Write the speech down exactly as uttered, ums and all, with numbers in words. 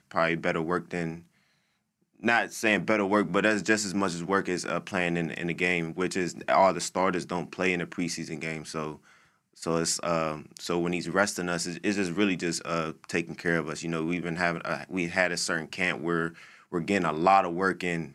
probably better work than, not saying better work, but that's just as much as work as uh, playing in in the game, which is all the starters don't play in the preseason game. So, so it's um, so when he's resting us, it's, it's just really just uh, taking care of us. You know, we've been having uh, we had a certain camp where we're getting a lot of work in